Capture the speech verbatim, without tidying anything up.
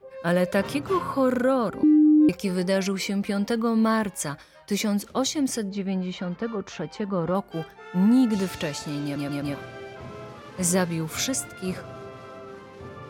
Ale takiego horroru, jaki wydarzył się piątego marca tysiąc osiemset dziewięćdziesiątego trzeciego roku, nigdy wcześniej nie, nie, nie, nie. Zabił wszystkich